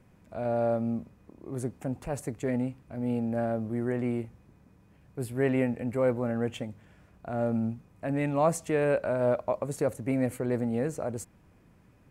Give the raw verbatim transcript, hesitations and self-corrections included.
Um, it was a fantastic journey. I mean, uh, we really, it was really enjoyable and enriching. Um, and then last year, uh, obviously after being there for eleven years, I just